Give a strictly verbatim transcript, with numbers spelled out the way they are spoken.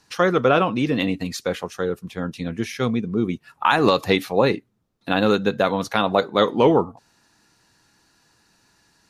trailer, but I don't need an anything special trailer from Tarantino. Just show me the movie. I loved Hateful Eight, and I know that that, that one was kind of like lower.